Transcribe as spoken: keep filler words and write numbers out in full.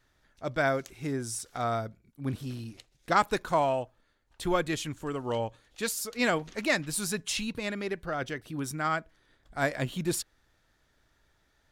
about his uh, when he got the call to audition for the role. Just, you know, again, this was a cheap animated project. He was not, I, I he just,